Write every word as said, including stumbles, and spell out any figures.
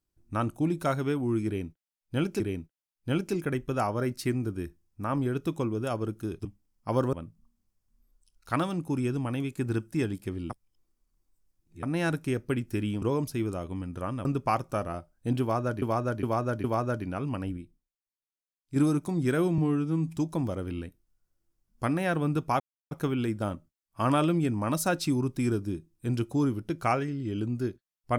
நான் கூலிக்காகவே உழுகிறேன். நிலத்திறேன். நிலத்தில் கிடைப்பது அவரைச் சேர்ந்தது. நாம் எடுத்துக்கொள்வது அவருக்கு. அவர் கணவன் கூறியது மனைவிக்கு திருப்தி அளிக்கவில்லை. அன்னையாருக்கு எப்படி தெரியும் துரோகம் செய்வதாகும் என்றான். வந்து பார்த்தாரா என்று வாதாடி வாதாடி வாதாடி வாதாடினாள் மனைவி. இருவருக்கும் இரவு முழுதும் தூக்கம் வரவில்லை. பண்ணையார் வந்து பார்க்கவில்லைதான், ஆனாலும் என் மனசாட்சி உறுத்துகிறது என்று கூறிவிட்டு காலையில் எழுந்து